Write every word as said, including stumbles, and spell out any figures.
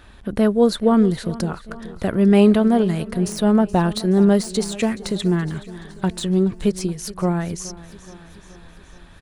But there was one little duck that remained on the lake and swam about in the most distracted manner, uttering piteous cries.